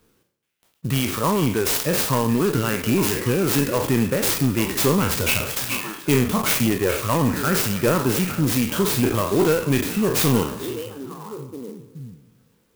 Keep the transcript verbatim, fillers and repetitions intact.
Die Frauen des S V null drei Geseke sind auf dem besten Weg zur Meisterschaft. Im Topspiel der Frauen-Kreisliga besiegten sie TuS Lipperode mit vier zu null.